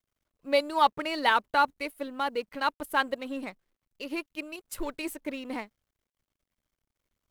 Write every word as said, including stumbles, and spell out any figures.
ਮੈਨੂੰ ਆਪਣੇ ਲੈਪਟਾਪ 'ਤੇ ਫ਼ਿਲਮਾਂ ਦੇਖਣਾ ਪਸੰਦ ਨਹੀਂ ਹੈ। ਇਹ ਕਿੰਨੀ ਛੋਟੀ ਸਕਰੀਨ ਹੈ।